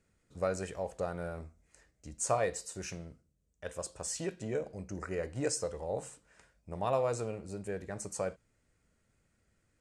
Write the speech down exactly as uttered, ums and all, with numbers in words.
weil sich auch deine, die Zeit zwischen etwas passiert dir und du reagierst darauf. Normalerweise sind wir die ganze Zeit